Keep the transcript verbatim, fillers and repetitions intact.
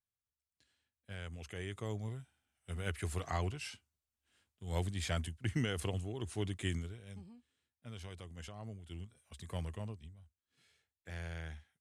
Uh, moskeeën komen we. We hebben appje voor de ouders. Doen we over. Die zijn natuurlijk primair verantwoordelijk voor de kinderen. En, mm-hmm. en dan zou je het ook mee samen moeten doen. Als die kan, dan kan dat niet. Maar, uh,